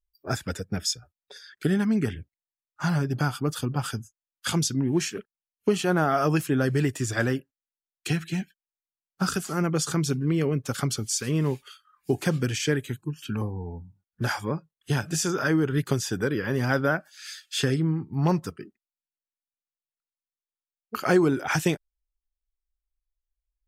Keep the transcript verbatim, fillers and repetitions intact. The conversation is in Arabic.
أثبتت نفسها. قال لنا مين قال لي أنا هذه باخذ بدخل باخذ خمسة بالمئة وش وش أنا أضيف لي liabilities علي؟ كيف كيف أخذ أنا بس خمسة بالمئة وأنت خمسة وتسعين و... وكبر الشركة. قلت له لحظة yeah this is I will reconsider يعني هذا شيء منطقي. I will I think